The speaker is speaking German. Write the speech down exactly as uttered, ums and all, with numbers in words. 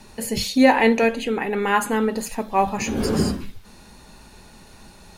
es sich hier eindeutig um eine Maßnahme des Verbraucherschutzes.